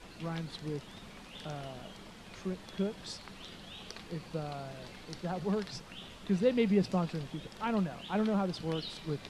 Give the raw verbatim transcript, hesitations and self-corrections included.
rhymes with uh, Trent Cooks, if uh, if that works, because they may be a sponsor in the future. I don't know. I don't know how this works with